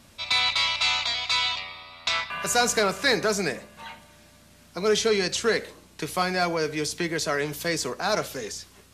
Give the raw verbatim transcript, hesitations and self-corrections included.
That sounds kind of thin, doesn't it? I'm going to show you a trick to find out whether your speakers are in phase or out of phase.